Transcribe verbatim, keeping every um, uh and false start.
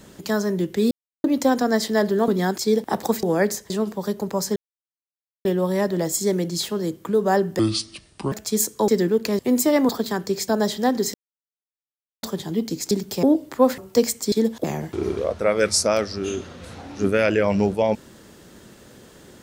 Une quinzaine de pays. Le Comité international de langue T I L a profité Awards pour récompenser les lauréats de la sixième édition des Global Best Practice Awards de l'occasion. Une série d'entretien textile international de entretien du textile care ou Prof Textile Care. Euh, à travers ça, je, je vais aller en novembre.